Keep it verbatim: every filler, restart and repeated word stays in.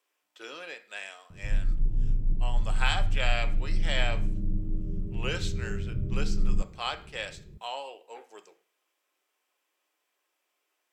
doing it now. And on the Hive Jive, we have listeners that listen to the podcast all over the